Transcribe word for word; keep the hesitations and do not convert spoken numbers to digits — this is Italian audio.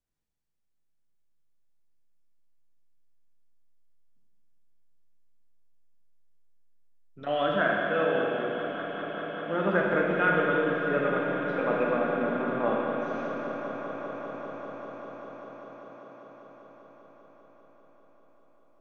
No, certo, è ovvio. Una cosa è praticare, una cosa è studiare la semplice matematica, no, no.